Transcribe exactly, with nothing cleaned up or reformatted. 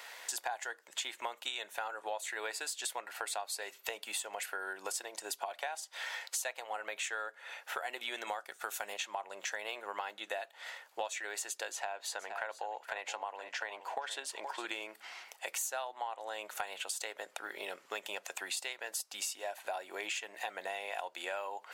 This is Patrick, the Chief Monkey and founder of Wall Street Oasis. Just wanted to first off say thank you so much for listening to this podcast. Second, wanted to make sure for any of you in the market for financial modeling training, remind you that Wall Street Oasis does have some incredible, some incredible financial modeling training courses, including Excel modeling, financial statement through, you know, linking up the three statements, D C F, valuation, M and A, L B O.